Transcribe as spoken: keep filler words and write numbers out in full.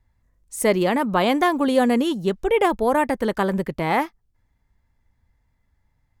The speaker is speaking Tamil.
சரியான பயந்தாங்குளியான நீ எப்படிடா போராட்டத்துல கலந்துக்கிட்ட?